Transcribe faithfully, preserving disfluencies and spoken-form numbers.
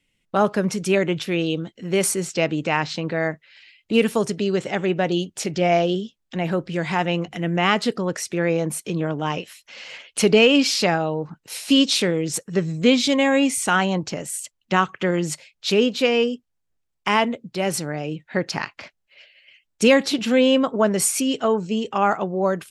Welcome to Dare to Dream. This is Debbie Dashinger. Beautiful to be with everybody today, and I hope you're having an, a magical experience in your life. Today's show features the visionary scientists, Doctors J J and Desiree Hurtak. Dare to Dream won the C O V R Award